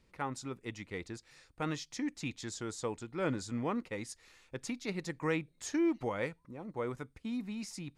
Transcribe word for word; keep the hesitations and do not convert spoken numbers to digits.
Council of Educators punished two teachers who assaulted learners. In one case, a teacher hit a grade two boy, young boy, with a P V C